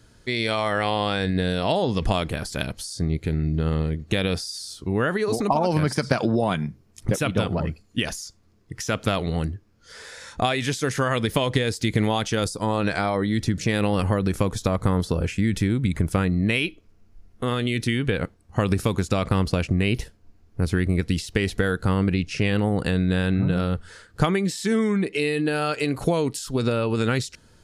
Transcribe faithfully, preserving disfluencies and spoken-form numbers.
We are on uh, all of the podcast apps, and you can uh, get us wherever you listen well, to podcasts. All of them except that one that except we don't that like. One. Yes, except that one. Uh, you just search for Hardly Focused. You can watch us on our YouTube channel at hardlyfocused.com slash YouTube. You can find Nate on YouTube at hardlyfocused.com slash Nate. That's where you can get the Space Bear Comedy channel. And then uh, coming soon in uh, in quotes with a with a nice